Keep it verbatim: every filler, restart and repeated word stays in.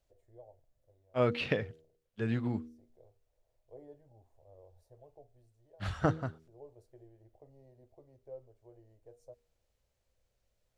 voiture. Et, Ok, euh, il a du goût. c'est que... Ouais, il a du goût. Euh, c'est moins qu'on puisse dire. Et c'est drôle parce que les, les premiers, les premiers tomes, tu vois, les quatre cinq